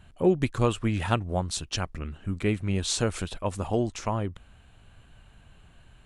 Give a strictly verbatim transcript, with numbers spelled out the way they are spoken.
Oh, because we had once a chaplain who gave me a surfeit of the whole tribe.